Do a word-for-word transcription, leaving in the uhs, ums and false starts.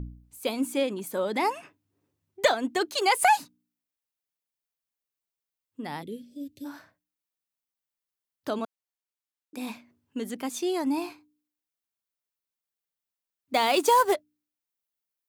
先生に相談？どんと来なさい。なるほど。友達って難しいよね。大丈夫。